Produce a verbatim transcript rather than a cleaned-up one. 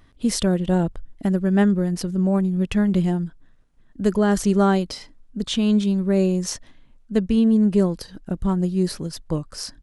He started up, and the remembrance of the morning returned to him. The glassy light, the changing rays, the beaming gilt upon the useless books.